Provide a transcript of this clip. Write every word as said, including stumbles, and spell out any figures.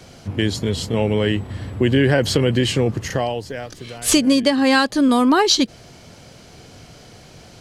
Business normally. We do have some additional patrols out today. Sydney'de hayatın normal şekilde